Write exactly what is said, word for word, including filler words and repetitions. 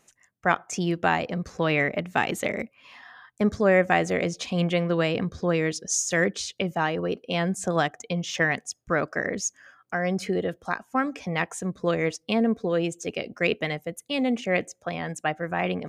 brought to you by Employer Advisor. Employer Advisor is changing the way employers search, evaluate, and select insurance brokers. Our intuitive platform connects employers and employees to get great benefits and insurance plans by providing